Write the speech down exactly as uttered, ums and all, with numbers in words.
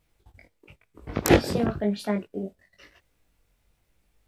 Size bakın işte.